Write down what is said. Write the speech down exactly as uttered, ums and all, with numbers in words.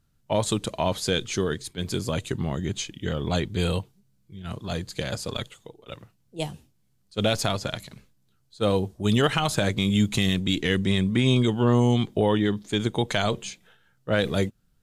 Also to offset your expenses like your mortgage, your light bill, you know, lights, gas, electrical, whatever. Yeah. So that's house hacking. So when you're house hacking, you can be Airbnb-ing a room or your physical couch, right? Like